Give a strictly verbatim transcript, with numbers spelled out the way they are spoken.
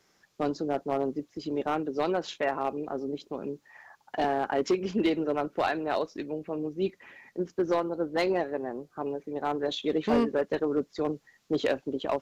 neunzehnhundertneunundsiebzig im Iran besonders schwer haben, also nicht nur im äh, alltäglichen Leben, sondern vor allem in der Ausübung von Musik. Insbesondere Sängerinnen haben es im Iran sehr schwierig, weil mhm. sie seit der Revolution nicht öffentlich auftreten